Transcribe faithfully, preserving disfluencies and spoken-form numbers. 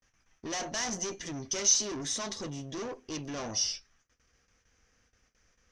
La base des plumes cachées au centre du dos est blanche.